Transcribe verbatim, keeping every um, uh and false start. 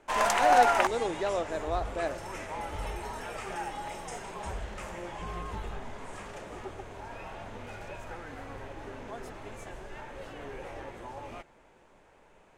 I like the little yellowhead a lot better.